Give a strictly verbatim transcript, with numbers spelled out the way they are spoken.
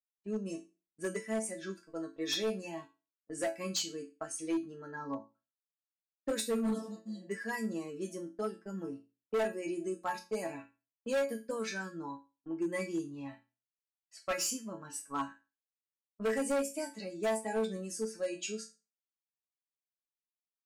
Юми, задыхаясь от жуткого напряжения, заканчивает последний монолог. То, что ему нужно дыхание, видим только мы, первые ряды портера. И это тоже оно, мгновение. Спасибо, Москва. Выходя из театра, я осторожно несу свои чувства